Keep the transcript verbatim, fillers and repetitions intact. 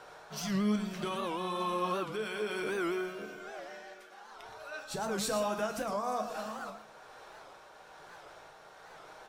جون داده شب شهادت ها